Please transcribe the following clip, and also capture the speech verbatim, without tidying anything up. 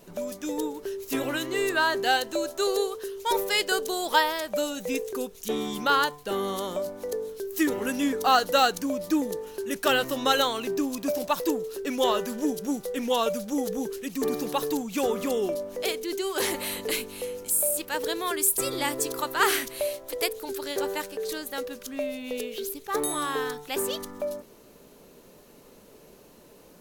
Doudou, sur le nuage d'un doudou, on fait de beaux rêves jusqu'au petit matin. Sur le nuage d'un doudou, les câlins sont malins, les doudous sont partout. Et moi de boubou, et moi de boubou, les doudous sont partout, yo yo. Eh Doudou, c'est pas vraiment le style là, tu crois pas? Peut-être qu'on pourrait refaire quelque chose d'un peu plus, je sais pas moi, classique?